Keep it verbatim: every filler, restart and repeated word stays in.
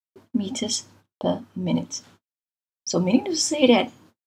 meters per minute. So meaning to say that